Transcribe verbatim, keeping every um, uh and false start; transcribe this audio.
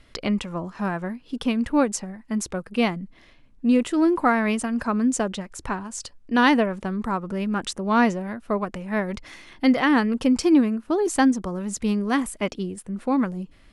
interval, however, he came towards her and spoke again. Mutual inquiries on common subjects passed, neither of them probably much the wiser for what they heard, and Anne continuing fully sensible of his being less at ease than formerly.